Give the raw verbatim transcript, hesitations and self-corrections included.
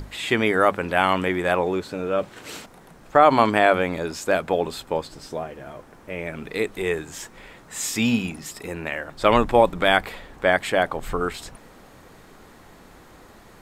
shimmy her up and down. Maybe that'll loosen it up. The problem I'm having is that bolt is supposed to slide out, and it is seized in there. So I'm going to pull out the back back shackle first.